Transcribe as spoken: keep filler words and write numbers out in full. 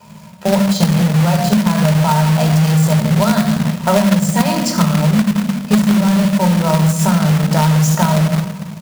fortune in the road Chicago five, eighteen seventy-one. Around the same time, his beloved four-year-old son died of scarlet